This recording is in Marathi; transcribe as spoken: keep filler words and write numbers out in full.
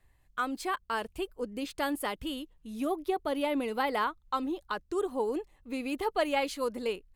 आमच्या आर्थिक उद्दिष्टांसाठी योग्य पर्याय मिळवायला आम्ही आतुर होऊन विविध पर्याय शोधले.